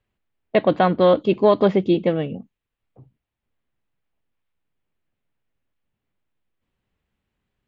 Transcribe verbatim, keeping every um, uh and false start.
結構ちゃんと聞こうとして聞いてるんよ。